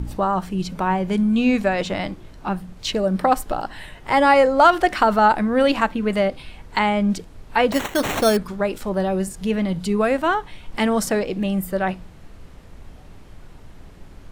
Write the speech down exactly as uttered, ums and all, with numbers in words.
It's worthwhile for you to buy the new version of Chill and Prosper. And I love the cover. I'm really happy with it. And I just feel so grateful that I was given a do-over. And also it means that I